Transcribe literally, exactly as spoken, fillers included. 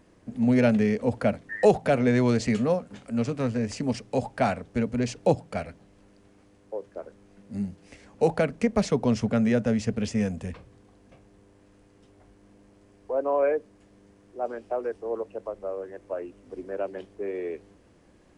Muy grande, Oscar. Oscar le debo decir, ¿no? Nosotros le decimos Oscar, pero, pero es Oscar. Oscar. Mm. Oscar, ¿qué pasó con su candidata a vicepresidente? Bueno, es lamentable todo lo que ha pasado en el país. Primeramente,